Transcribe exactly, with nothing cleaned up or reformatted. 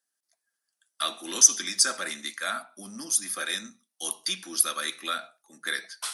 El color s'utilitza per indicar un ús diferent o tipus de vehicle concret.